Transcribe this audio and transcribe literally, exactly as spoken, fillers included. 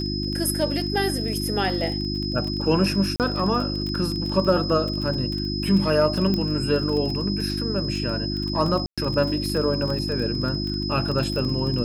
Kız kabul etmezdi büyük ihtimalle. Ya konuşmuşlar ama kız bu kadar da hani tüm hayatının bunun üzerine olduğunu düşünmemiş yani. Anlatmış, ben bilgisayar oynamayı severim, ben arkadaşlarımla oyun